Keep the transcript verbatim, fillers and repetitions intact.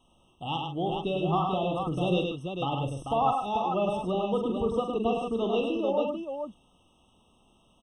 At Wolfgang Hawkeye is presented by the Spa at West Glen. Looking for something nice for the lady or